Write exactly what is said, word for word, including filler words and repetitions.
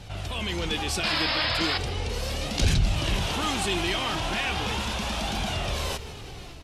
Tommy when they decide to get back to it. Bruising the arm badly.